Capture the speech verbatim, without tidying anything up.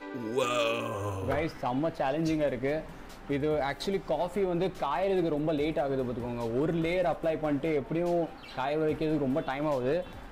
Guys செம்ம சேலஞ்சிங்காக இருக்குது. இது ஆக்சுவலி காஃபி வந்து காயறதுக்கு ரொம்ப லேட் ஆகுது பார்த்துக்கோங்க. ஒரு லேயர் அப்ளை பண்ணிட்டு எப்படியும் காய வைக்கிறதுக்கு ரொம்ப டைம் ஆகுது.